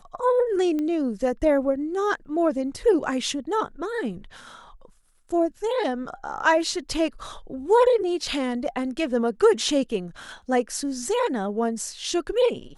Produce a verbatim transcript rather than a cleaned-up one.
only knew that there were not more than two, I should not mind. For them I should take one in each hand and give them a good shaking, like Susanna once shook me.